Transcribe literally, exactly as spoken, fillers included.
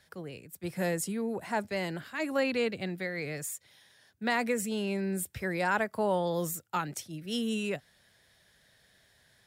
accolades because you have been highlighted in various magazines, periodicals, on T V.